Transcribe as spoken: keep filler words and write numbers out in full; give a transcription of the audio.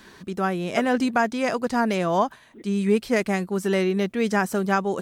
ပြီးသွားရင် N L D ပါတီရဲ့ဥက္ကဋ္ဌနဲ့ရောဒီရွေးချယ်ခံကိုယ်စားလှယ်တွေနဲ့တွေ့ကြဆုံကြဖို့